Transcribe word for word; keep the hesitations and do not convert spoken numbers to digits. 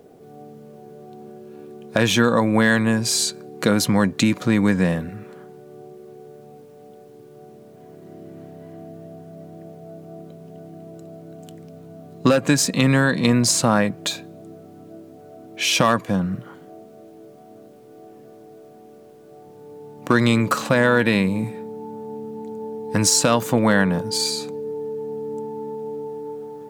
As your awareness goes more deeply within, let this inner insight sharpen, bringing clarity and self-awareness